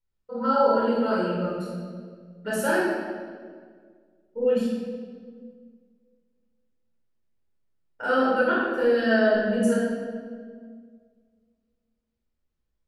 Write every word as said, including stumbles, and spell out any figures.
ها واقول لك رايي برضه. بس انا. قولي. اه، جربت آه، البيتزا.